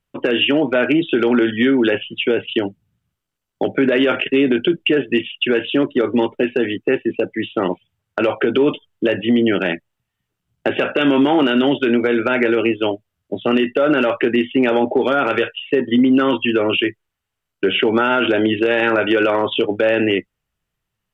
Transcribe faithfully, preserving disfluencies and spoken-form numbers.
contagion varie selon le lieu ou la situation. On peut d'ailleurs créer de toutes pièces des situations qui augmenteraient sa vitesse et sa puissance, alors que d'autres la diminueraient. À certains moments, on annonce de nouvelles vagues à l'horizon. On s'en étonne alors que des signes avant-coureurs avertissaient de l'imminence du danger. Le chômage, la misère, la violence urbaine et